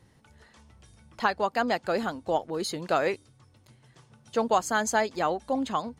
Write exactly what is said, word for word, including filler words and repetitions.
泰國今日舉行國會選舉。中國山西有工廠